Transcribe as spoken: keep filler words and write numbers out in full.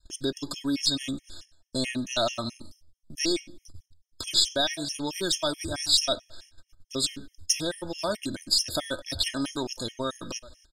biblical reasoning, and um, they push back and say, well, here's why we have to start. Those are terrible arguments. If I, I can't remember what they were, but